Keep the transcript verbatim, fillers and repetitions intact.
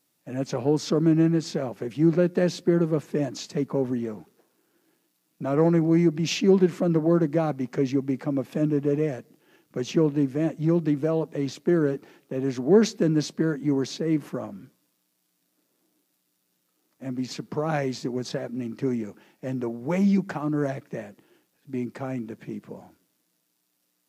And that's a whole sermon in itself. If you let that spirit of offense take over you, not only will you be shielded from the Word of God because you'll become offended at it, but you'll, de- you'll develop a spirit that is worse than the spirit you were saved from. And be surprised at what's happening to you. And the way you counteract that is being kind to people.